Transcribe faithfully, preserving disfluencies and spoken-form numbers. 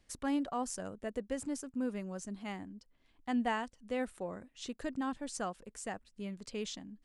explained also that the business of moving was in hand, and that, therefore, she could not herself accept the invitation,